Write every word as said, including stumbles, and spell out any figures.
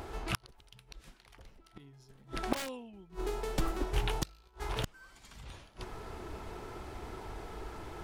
Easy. Boom!